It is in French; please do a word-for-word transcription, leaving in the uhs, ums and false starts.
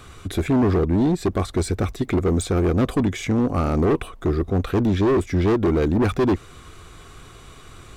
de ce film aujourd'hui, c'est parce que cet article va me servir d'introduction à un autre que je compte rédiger au sujet de la liberté des...